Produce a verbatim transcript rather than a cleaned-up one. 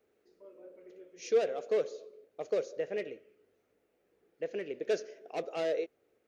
Sure, of course, of course, definitely, definitely, because uh, uh,